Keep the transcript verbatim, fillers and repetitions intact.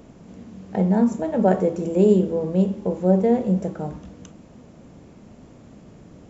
announcement about the delay were made over the intercom